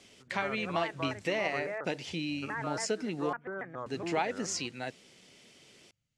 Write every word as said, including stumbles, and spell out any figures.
Kyrie might be there, but he most certainly will have the driver's seat. And I